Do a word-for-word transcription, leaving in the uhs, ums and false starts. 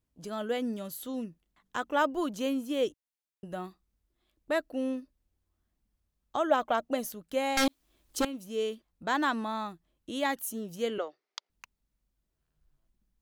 Jeng lwe nyo sun akla bu ujendye ndeng kpe kun olu akla kpen su ke chenvie ba na me iya ti vie lo